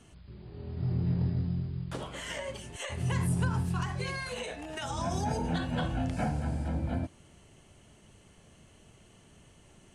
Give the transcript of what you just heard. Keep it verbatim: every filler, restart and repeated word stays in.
That's not funny. No.